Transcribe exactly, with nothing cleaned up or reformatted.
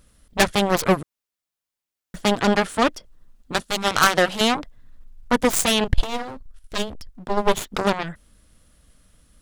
Nothing was over, nothing underfoot, nothing on either hand, but the same pale, faint, bluish glimmer.